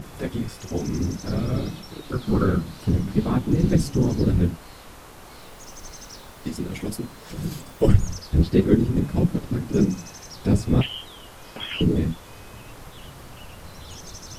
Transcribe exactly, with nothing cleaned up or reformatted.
Da ging es darum, äh, das wurde von einem privaten Investor oder einem, die sind erschlossen. Und dann steht wirklich in dem Kaufvertrag drin, dass man